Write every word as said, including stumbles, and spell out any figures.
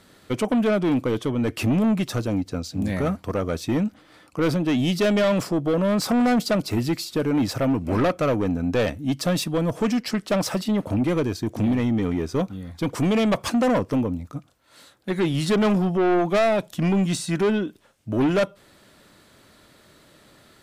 조금 전에도 그러니까 여쭤봤는데 김문기 차장 있지 않습니까? 네. 돌아가신. 그래서 이제 이재명 후보는 성남시장 재직 시절에는 이 사람을 몰랐다라고 했는데 이천십오 년 호주 출장 사진이 공개가 됐어요. 국민의힘에 의해서. 예. 지금 국민의힘 판단은 어떤 겁니까? 그러니까 이재명 후보가 김문기 씨를 몰랐